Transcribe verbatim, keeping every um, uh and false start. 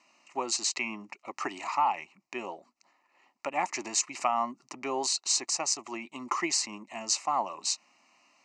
was esteemed a pretty high bill. But after this we found the bills successively increasing as follows.